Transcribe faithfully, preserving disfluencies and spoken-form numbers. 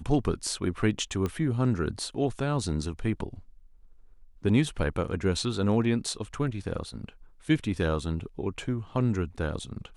pulpits, we preach to a few hundreds or thousands of people. The newspaper addresses an audience of twenty thousand, fifty thousand, or two hundred thousand.